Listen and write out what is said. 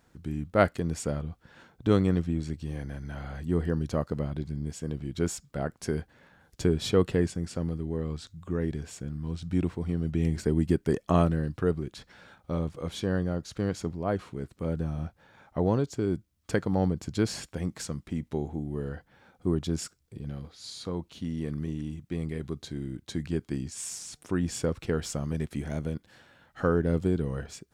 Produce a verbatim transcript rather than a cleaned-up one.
be back in the saddle doing interviews again, and uh, you'll hear me talk about it in this interview. Just back to to showcasing some of the world's greatest and most beautiful human beings that we get the honor and privilege of of sharing our experience of life with. But uh, I wanted to take a moment to just thank some people who were who were just, you know, so key in me being able to to get the free self-care summit. If you haven't heard of it or